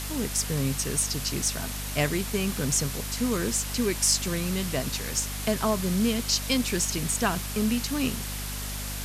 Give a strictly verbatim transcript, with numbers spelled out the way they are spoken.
full experiences to choose from. Everything from simple tours to extreme adventures, and all the niche, interesting stuff in between.